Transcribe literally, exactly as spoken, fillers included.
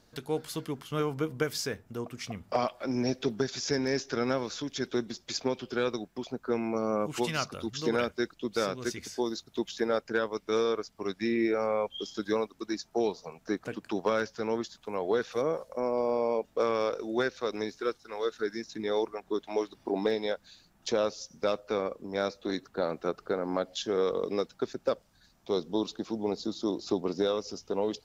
Такова постъпило писмо в БФС, да уточним. А, не, то БФС не е страна в случая. Той без писмото трябва да го пусне към Пловдивската община, Добре. тъй като, да, тъй като Пловдивската община трябва да разпореди а, стадиона да бъде използван, тъй като так. това е становището на УЕФА. А, а, УЕФА, администрацията на УЕФА е единствения орган, който може да променя час, дата, място и така нататък на матч а, на такъв етап. Тоест Български футболен съюз се съобразява с становище